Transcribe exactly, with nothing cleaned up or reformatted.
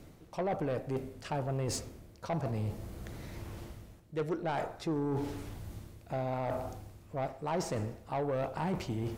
collaborate with Taiwanese company. They would like to uh, license our I P